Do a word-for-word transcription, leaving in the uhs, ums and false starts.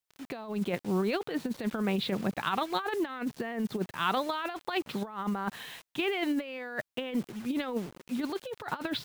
go and get real business information without a lot of nonsense, without a lot of like drama. Get in there and, you know, you're looking for other